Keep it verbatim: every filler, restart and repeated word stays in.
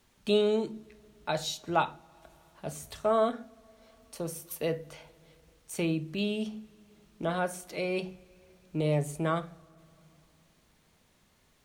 din ashla hastra tostet tebi nahaste nezna